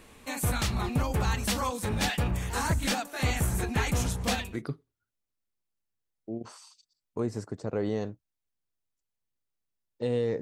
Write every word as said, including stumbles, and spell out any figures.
And something, I'm nobody's rose and nothing. I get up fast as a nitrous button. Rico. Uf, uy, se escucha re bien. Eh,